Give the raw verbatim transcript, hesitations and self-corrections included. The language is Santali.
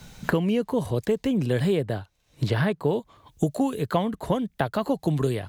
ᱠᱟᱹᱢᱤᱭᱟᱹ ᱠᱚ ᱦᱚᱛᱮᱛᱮᱧ ᱞᱟᱹᱲᱦᱟᱹᱭ ᱮᱫᱟ ᱡᱟᱦᱟᱸᱭ ᱠᱚ ᱩᱠᱩ ᱮᱠᱟᱣᱩᱱᱴ ᱠᱷᱚᱱ ᱴᱟᱠᱟ ᱠᱚ ᱠᱩᱢᱵᱲᱩᱭᱟ ᱾